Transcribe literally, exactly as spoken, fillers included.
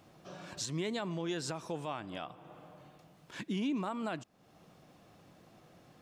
Zmieniam moje zachowania i mam nadzieję,